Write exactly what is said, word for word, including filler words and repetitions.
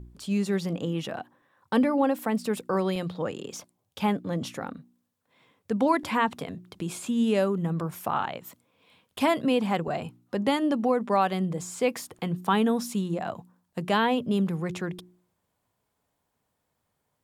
to users in Asia under one of Friendster's early employees, Kent Lindstrom. The board tapped him to be C E O number five. Kent made headway, but then the board brought in the sixth and final C E O, a guy named Richard.